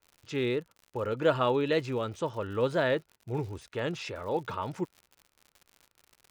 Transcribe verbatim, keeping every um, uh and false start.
चेर परग्रहावयल्या जिवांचो हल्लो जायत म्हूण हुस्क्यान शेळो घाम फुट्टा.